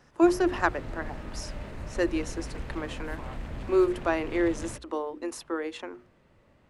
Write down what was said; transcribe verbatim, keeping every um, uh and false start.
Force of habit, perhaps, said the Assistant Commissioner, moved by an irresistible inspiration.